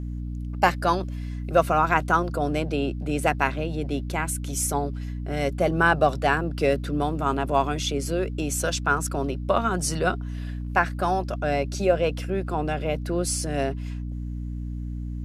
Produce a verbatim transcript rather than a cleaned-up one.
Par contre, il va falloir attendre qu'on ait des, des appareils et des casques qui sont euh, tellement abordables que tout le monde va en avoir un chez eux. Et ça, je pense qu'on n'est pas rendu là. Par contre, euh, qui aurait cru qu'on aurait tous euh,